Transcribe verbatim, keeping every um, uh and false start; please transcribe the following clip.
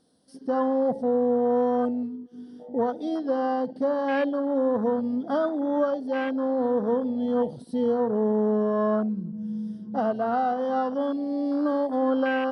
يستوفون وإذا كالوهم أو وزنوهم يخسرون ألا يظن أولئك